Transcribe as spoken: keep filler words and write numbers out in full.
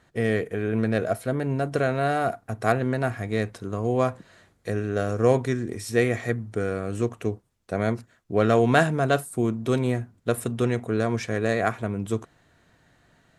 إيه، من الافلام النادرة انا اتعلم منها حاجات، اللي هو الراجل ازاي يحب زوجته. تمام. ولو مهما لف الدنيا، لف الدنيا كلها، مش هيلاقي احلى من زوجته.